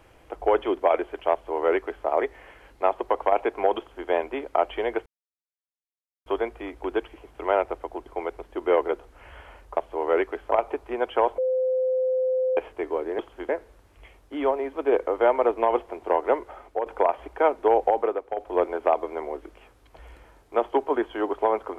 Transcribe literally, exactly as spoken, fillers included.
Takođe u dvadeset časova u velikoj sali nastupa kvartet Modus Vivendi, a čine ga studenti gudačkih instrumenta Fakulteta umetnosti u Beogradu. Nastupa u velikoj sali. Kvartet inače osnovno desete godine i oni izvode veoma raznovrstan program od klasika do obrada popularne zabavne muzike. Nastupali su u Jugoslovenskom